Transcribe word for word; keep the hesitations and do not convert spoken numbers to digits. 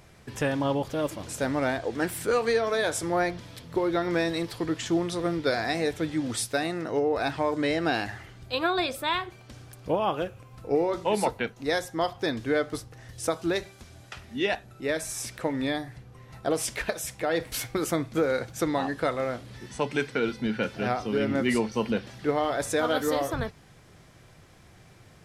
Temaet vårt i hvert fall. Stemmer det. Men før vi gjør det, så må jeg gå i gang med en introduksjonsrunde. Jeg heter Jostein, og jeg har med meg Inger-Lise og Are og, og Martin. Yes, Martin, du er på satellitt. Yeah. Yes, konge. Eller Sky- Skype, som, som mange ja. kaller det. Satellitt høres mye fetere, ja, så vi, vi går på satellitt. Du har, jeg ser det, du har...